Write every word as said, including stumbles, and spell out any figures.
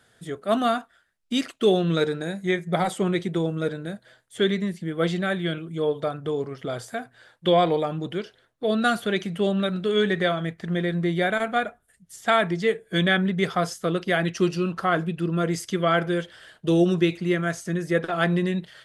yok ama ilk doğumlarını ve daha sonraki doğumlarını söylediğiniz gibi vajinal yol- yoldan doğururlarsa doğal olan budur. Ondan sonraki doğumlarını da öyle devam ettirmelerinde yarar var. Sadece önemli bir hastalık, yani çocuğun kalbi durma riski vardır. Doğumu bekleyemezsiniz ya da annenin